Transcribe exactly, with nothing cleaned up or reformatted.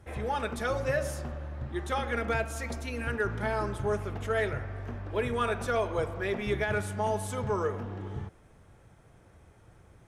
If you want to tow this, you're talking about sixteen hundred pounds worth of trailer. What do you want to tow it with? Maybe you got a small Subaru.